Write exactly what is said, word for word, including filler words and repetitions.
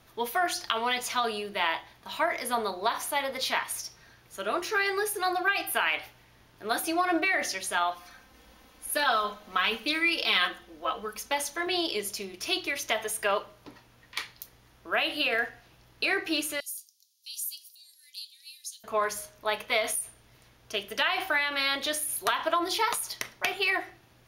Well, first, I want to tell you that the heart is on the left side of the chest, so don't try and listen on the right side, unless you want to embarrass yourself. So, my theory and what works best for me is to take your stethoscope right here, earpieces facing forward in your ears, of course, like this. Take the diaphragm and just slap it on the chest, right here.